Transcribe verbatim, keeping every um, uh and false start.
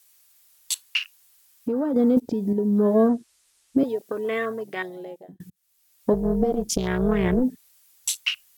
Iwaco ni tic lumoko më yübö neo më gang lëga obubedi ceng angwën.